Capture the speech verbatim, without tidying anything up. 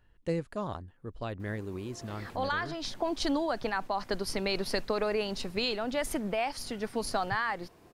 They have gone, replied Mary Louise, Olá, a gente continua aqui na porta do Cimeiro, setor Oriente Ville, onde esse déficit de funcionários